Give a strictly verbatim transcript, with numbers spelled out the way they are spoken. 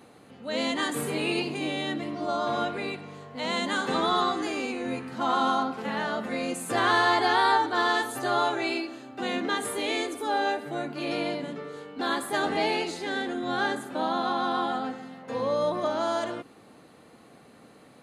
When I see him in glory, and I only recall Calvary's side of my story, where my sins were forgiven, my salvation was bought. Oh, what a